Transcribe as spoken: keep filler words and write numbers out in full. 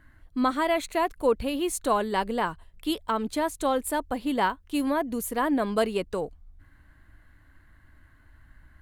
महाराष्ट्रात कोठेही स्टॉल लागला, की आमच्या स्टॉलचा पहिला किंवा दुसरा नंबर येतो.